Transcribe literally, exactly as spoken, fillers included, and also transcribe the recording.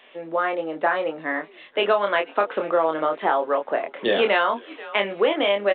and whining and dining her, they go and, like, fuck some girl in a motel real quick, yeah. you know? And women, when